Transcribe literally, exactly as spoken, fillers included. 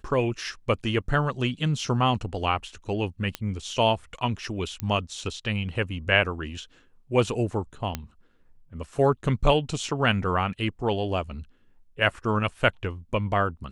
approach, but the apparently insurmountable obstacle of making the soft, unctuous mud sustain heavy batteries was overcome, and the fort compelled to surrender on April eleventh, after an effective bombardment.